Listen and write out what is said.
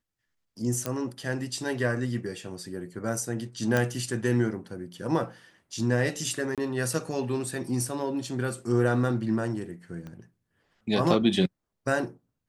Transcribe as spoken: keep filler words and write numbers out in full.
insanın kendi içinden geldiği gibi yaşaması gerekiyor. Ben sana git cinayet işle demiyorum tabii ki, ama cinayet işlemenin yasak olduğunu sen insan olduğun için biraz öğrenmen, bilmen gerekiyor yani. Ya Ama tabii canım. ben